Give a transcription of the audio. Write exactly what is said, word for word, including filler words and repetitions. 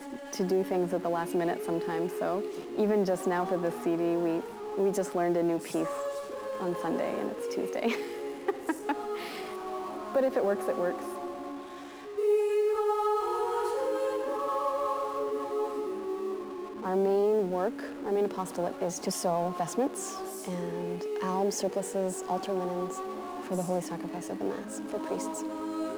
to do things at the last minute sometimes. So even just now for this C D, we, we just learned a new piece on Sunday, and it's Tuesday. But if it works, it works. Our main work, our main apostolate, is to sew vestments and albs, surplices, altar linens for the Holy Sacrifice of the Mass for priests.